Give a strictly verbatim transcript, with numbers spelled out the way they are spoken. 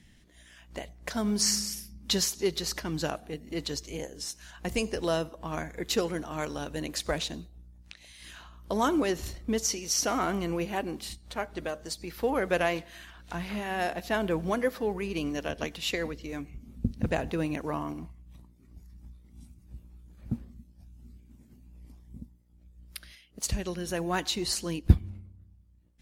That comes just, it just comes up. It, it just is. I think that love are, or children are love and expression. Along with Mitzi's song, and we hadn't talked about this before, but I, I, ha- I found a wonderful reading that I'd like to share with you about doing it wrong. It's titled, As I Watch You Sleep.